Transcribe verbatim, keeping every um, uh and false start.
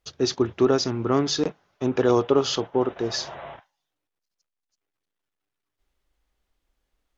esculturas en bronce, entre otros soportes.